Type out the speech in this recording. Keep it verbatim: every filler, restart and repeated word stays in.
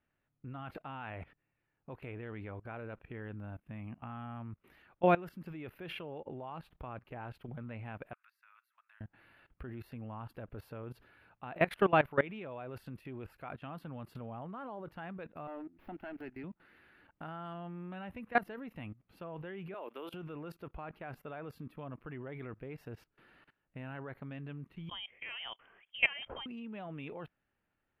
Not I. Okay, there we go. Got it up here in the thing. Um, oh, I listened to the official Lost podcast when they have episodes, when they're producing Lost episodes. Uh, Extra Life Radio I listen to with Scott Johnson once in a while. Not all the time, but uh, sometimes I do. Um, and I think that's everything. So there you go. Those are the list of podcasts that I listen to on a pretty regular basis. And I recommend them to you. Email me or